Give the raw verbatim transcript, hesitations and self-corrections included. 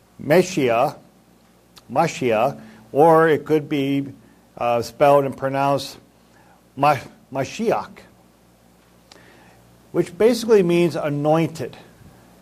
Messiah, Mashiach, or it could be uh, spelled and pronounced Ma- Mashiach, which basically means anointed.